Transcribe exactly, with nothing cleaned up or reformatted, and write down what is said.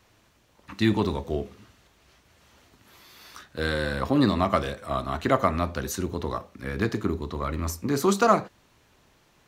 っていうことがこう、えー、本人の中であの明らかになったりすることが、えー、出てくることがあります。でそうしたら